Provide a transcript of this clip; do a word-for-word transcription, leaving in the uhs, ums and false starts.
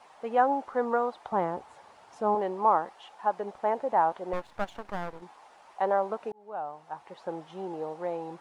The young primrose plants, sown in March, have been planted out in their special garden, and are looking well after some genial rain.